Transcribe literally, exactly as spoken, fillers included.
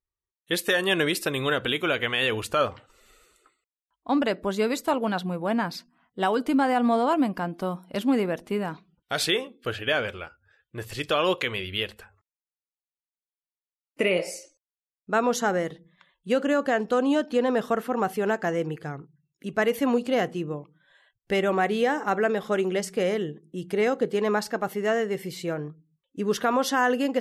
Este año no he visto ninguna película que me haya gustado. Hombre, pues yo he visto algunas muy buenas. La última de Almodóvar me encantó, es muy divertida. ¿Ah, sí? Pues iré a verla. Necesito algo que me divierta. tres. Vamos a ver. Yo creo que Antonio tiene mejor formación académica y parece muy creativo, pero María habla mejor inglés que él y creo que tiene más capacidad de decisión. Y buscamos a alguien que